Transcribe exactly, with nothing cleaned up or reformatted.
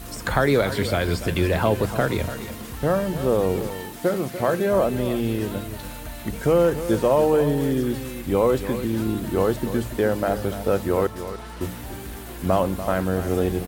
cardio exercises to do to help with cardio. In terms of, in terms of cardio, I mean, you could, there's always, you always could do, you always could do Stairmaster stuff, you always could do mountain climbers related